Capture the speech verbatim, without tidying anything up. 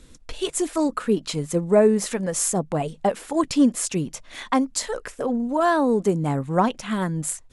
Pitiful creatures arose from the subway at fourteenth street and took the world in their right hands.